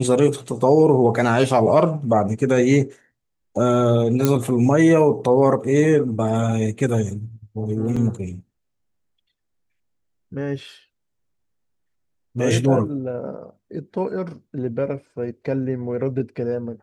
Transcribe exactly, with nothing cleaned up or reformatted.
نظرية التطور. هو كان عايش على الأرض، بعد كده إيه، آه نزل في المية واتطور إيه بقى كده يعني. هو بيقول إنه امم كده. ماشي. طب ماشي ايه بقى دورك. ال- إيه الطائر اللي بيعرف يتكلم ويردد كلامك؟